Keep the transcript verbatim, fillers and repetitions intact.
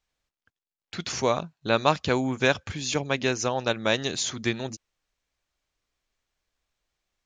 Toutefois, la marque a ouvert plusieurs magasins en Allemagne sous des noms différents.